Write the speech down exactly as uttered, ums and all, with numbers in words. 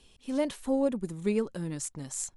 He leant forward with real earnestness.